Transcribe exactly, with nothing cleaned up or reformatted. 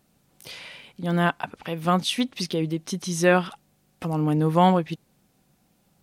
Il y en a à peu près vingt-huit, puisqu'il y a eu des petits teasers pendant le mois de novembre, et puis